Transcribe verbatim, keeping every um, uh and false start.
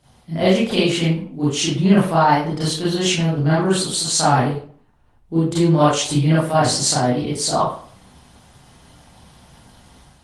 an education which should unify the disposition of the members of society would do much to unify society itself.